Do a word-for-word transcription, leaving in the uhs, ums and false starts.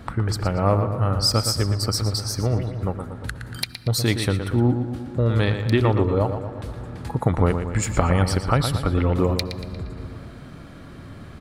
Plus, mais c'est pas grave. Ah, ça c'est bon, ça c'est bon, ça c'est bon, oui. Donc, on sélectionne tout, on met des Land Rover. Quoi qu'on pourrait plus pas rien, c'est pareil, ce ne sont pas des Land Rover.